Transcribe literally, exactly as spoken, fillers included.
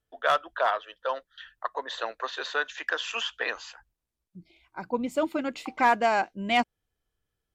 julgado o caso. Então, a comissão processante fica suspensa. A comissão foi notificada nessa